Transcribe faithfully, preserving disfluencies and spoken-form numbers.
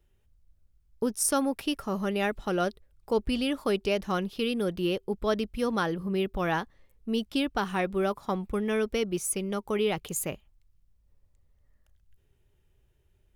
উৎসমুখী খহনীয়াৰ ফলত কপিলীৰ সৈতে ধনশিৰি নদীয়ে উপদ্বীপীয় মালভূমিৰ পৰা মিকিৰ পাহাৰবোৰক সম্পূৰ্ণৰূপে বিচ্ছিন্ন কৰি ৰাখিছে।